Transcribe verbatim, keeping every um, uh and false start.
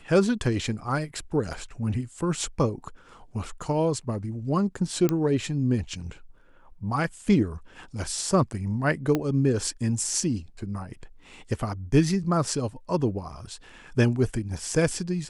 hesitation I expressed when he first spoke was caused by the one consideration mentioned, my fear that something might go amiss in C tonight if I busied myself otherwise than with the necessities